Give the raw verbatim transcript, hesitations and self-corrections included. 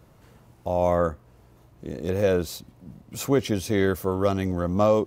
are, it has switches here for running remote